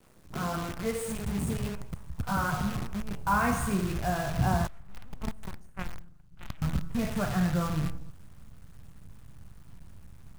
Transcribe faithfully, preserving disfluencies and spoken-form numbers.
Um, this you can see, uh, I see uh, uh, Pietro Annigoni.